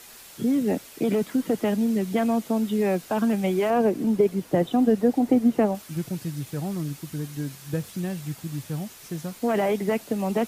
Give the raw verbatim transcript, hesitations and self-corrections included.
Et le tout se termine bien entendu euh, par le meilleur, une dégustation de deux comtés différents. Deux comtés différents, donc du coup peut-être de, d'affinage du coup différent, c'est ça ? Voilà, exactement,